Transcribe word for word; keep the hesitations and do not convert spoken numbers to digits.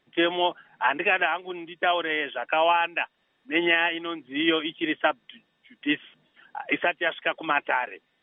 mutemo handikada hangu nditaure zvakawanda nenyaya inonzi iyo ichiri subjudice isati yasvika kumatare.